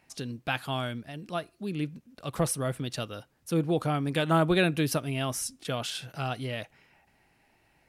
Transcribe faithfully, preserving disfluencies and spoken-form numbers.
and back home, and like we lived across the road from each other. So we'd walk home and go, no, we're going to do something else, Josh. Uh, yeah.